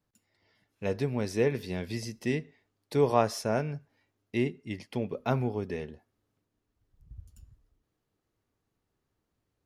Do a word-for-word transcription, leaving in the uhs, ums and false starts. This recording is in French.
La demoiselle vient visiter Tora-san et il tombe amoureux d'elle.